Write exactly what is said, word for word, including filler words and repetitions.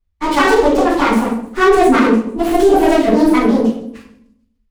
A tragic victim of cancer, harmed his mind. The city is a little remains unnamed.